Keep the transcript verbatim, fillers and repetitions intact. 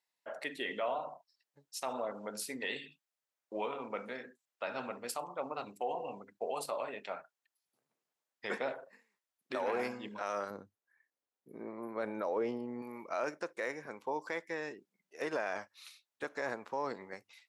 cái chuyện đó, xong rồi mình suy nghĩ ủa mình ấy, tại sao mình phải sống trong cái thành phố mà mình khổ sở vậy trời, thiệt á. Nội à, mình nội ở tất cả các thành phố khác ấy, ấy là tất cả thành phố hiện nay